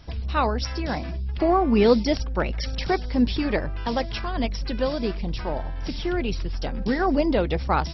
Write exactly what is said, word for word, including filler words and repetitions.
power steering, four-wheel disc brakes, trip computer, electronic stability control, security system, rear window defroster,